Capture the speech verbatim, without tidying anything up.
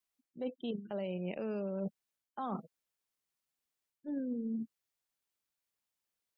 ได้กินอะไรอย่างเงี้ยเอออ้ออืม